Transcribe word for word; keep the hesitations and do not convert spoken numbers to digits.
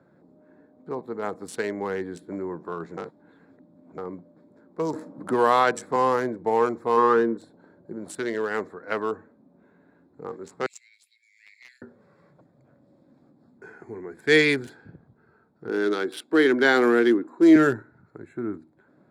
built about the same way, just a newer version. Um, both garage finds, barn finds, they've been sitting around forever, um, especially this one right here, one of my faves, and I sprayed them down already with cleaner. I should have